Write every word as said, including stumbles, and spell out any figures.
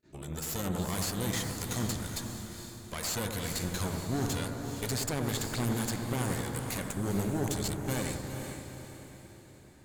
in the thermal isolation of the continent. By circulating cold water, it established a climatic barrier that kept warmer waters at bay.